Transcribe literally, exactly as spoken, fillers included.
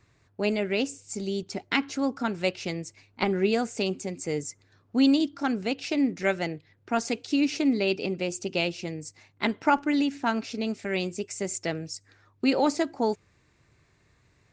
When arrests lead to actual convictions and real sentences, we need conviction-driven, prosecution-led investigations and properly functioning forensic systems. We also call